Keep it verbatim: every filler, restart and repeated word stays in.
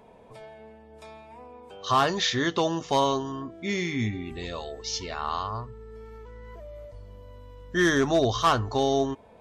寒食东风御柳斜，日暮汉宫